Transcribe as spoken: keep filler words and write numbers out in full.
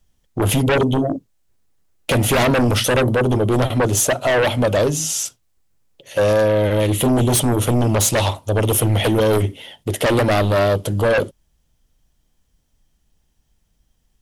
وفي برضو كان في عمل مشترك برضو ما بين احمد السقا واحمد عز. آه الفيلم اللي اسمه فيلم المصلحة، ده برضو فيلم حلو قوي، بيتكلم على تجار.